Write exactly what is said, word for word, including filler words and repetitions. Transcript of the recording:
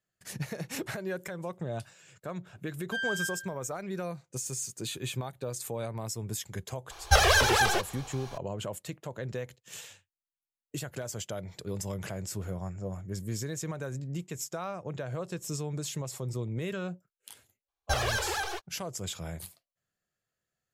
Man, die hat keinen Bock mehr. Komm, wir, wir gucken uns jetzt erstmal was an wieder. Das ist, ich, ich mag das vorher mal so ein bisschen getockt. Das ist auf YouTube, aber habe ich auf TikTok entdeckt. Ich erkläre es euch dann, unseren kleinen Zuhörern. So, wir, wir sind jetzt jemand, der liegt jetzt da und der hört jetzt so ein bisschen was von so einem Mädel. Und schaut's euch rein.